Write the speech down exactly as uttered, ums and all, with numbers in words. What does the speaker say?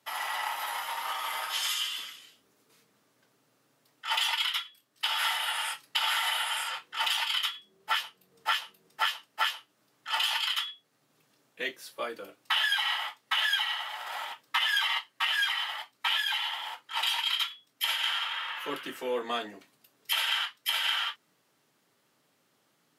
X-Fighter. forty-four Magnum.